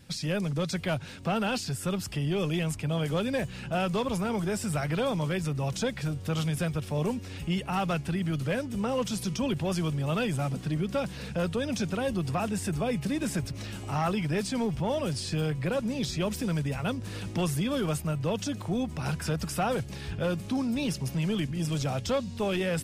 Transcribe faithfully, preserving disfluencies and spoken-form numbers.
jednog dočeka pa naše srpske julijanske nove godine. A, dobro znamo gde se zagrevamo već za doček, Tržni centar Forum i ABBA Tribute Band. Malo često ste čuli poziv od Milana iz ABBA Tributa. A, to inače traje do dvadeset dva i trideset, ali gde ćemo u ponoć? Grad Niš i opština Medijana pozivaju vas na doček u Park Svetog Save. A, tu nismo snimili izvođača, to je